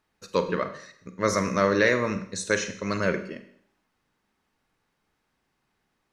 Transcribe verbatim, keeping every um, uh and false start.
топлива возобновляемым источникам энергии.